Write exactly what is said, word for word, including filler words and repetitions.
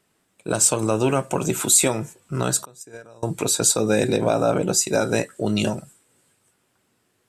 La soldadura por difusión no es considerado un proceso de elevada velocidad de unión.